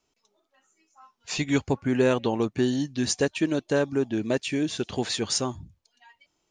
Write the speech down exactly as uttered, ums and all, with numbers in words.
Figure populaire dans le pays, deux statues notables de Matthieu se trouvent sur St.